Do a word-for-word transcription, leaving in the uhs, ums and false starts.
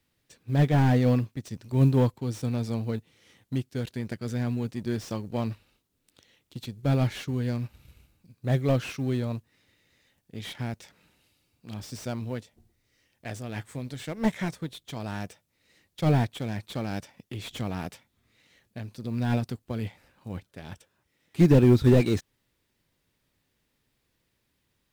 megálljon, picit gondolkozzon azon, hogy mik történtek az elmúlt időszakban, kicsit belassuljon, meglassuljon, és hát azt hiszem, hogy ez a legfontosabb. Meg hát, hogy család. Család, család, család és család. Nem tudom, nálatok, Pali, hogy tehát? Kiderült, hogy egész